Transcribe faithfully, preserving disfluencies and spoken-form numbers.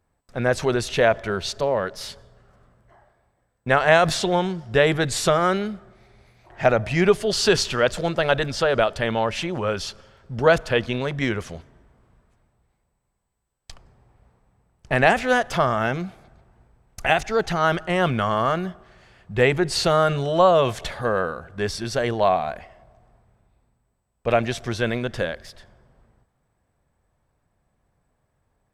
And that's where this chapter starts. Now Absalom, David's son, had a beautiful sister. That's one thing I didn't say about Tamar. She was breathtakingly beautiful. And after that time, after a time, Amnon, David's son, loved her. This is a lie. But I'm just presenting the text.